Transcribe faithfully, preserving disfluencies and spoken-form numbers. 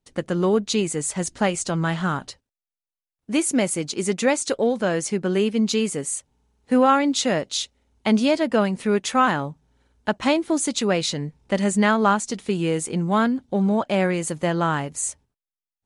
that the Lord Jesus has placed on my heart. This message is addressed to all those who believe in Jesus, who are in church, and yet are going through a trial, a painful situation that has now lasted for years in one or more areas of their lives.